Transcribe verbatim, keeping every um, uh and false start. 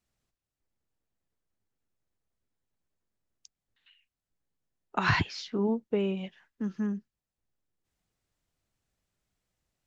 Ay, súper. Ujú.